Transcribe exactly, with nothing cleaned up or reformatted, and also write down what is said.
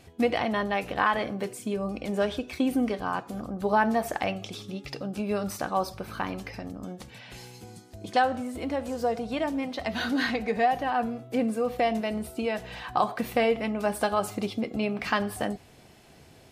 miteinander gerade in Beziehungen in solche Krisen geraten und woran das eigentlich liegt und wie wir uns daraus befreien können. Und ich glaube, dieses Interview sollte jeder Mensch einfach mal gehört haben. Insofern, wenn es dir auch gefällt, wenn du was daraus für dich mitnehmen kannst, dann